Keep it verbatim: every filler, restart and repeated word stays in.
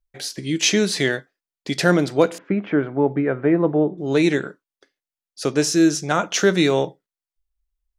that you choose here determines what features will be available later. So this is not trivial.